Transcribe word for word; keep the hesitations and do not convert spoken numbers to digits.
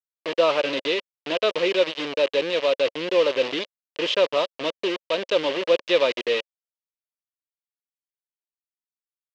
ಉದಾಹರಣೆಗೆ ನಟಭೈರವಿಯಿಂದ ಜನ್ಯವಾದ ಹಿಂದೋಳದಲ್ಲಿ ಋಷಭ ಮತ್ತು ಪಂಚಮವು ವರ್ಜ್ಯವಾಗಿದೆ.